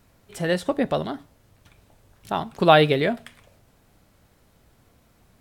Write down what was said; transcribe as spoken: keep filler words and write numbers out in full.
Teleskop yapalım ha. Tamam. Kulağa geliyor.